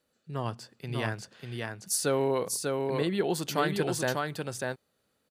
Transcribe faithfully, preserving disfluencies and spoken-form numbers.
not in the not end. In the end. So so maybe also trying maybe to understand. Also trying to understand.